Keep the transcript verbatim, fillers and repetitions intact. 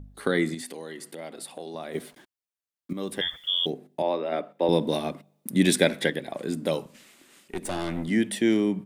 crazy stories throughout his whole life. Military, all that, blah, blah, blah. You just got to check it out. It's dope. It's on YouTube.